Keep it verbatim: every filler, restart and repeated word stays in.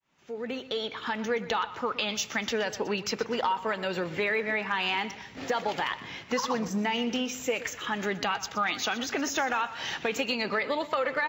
forty-eight hundred dot per inch printer. That's what we typically offer, and those are very, very high end. Double that. This one's ninety-six hundred dots per inch. So I'm just going to start off by taking a great little photograph.